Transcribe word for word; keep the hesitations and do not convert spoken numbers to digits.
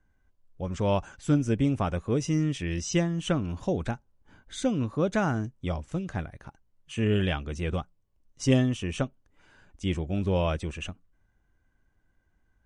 我们说《孙子兵法》的核心是先胜后战，胜和战要分开来看，是两个阶段。先是胜，基础工作就是胜。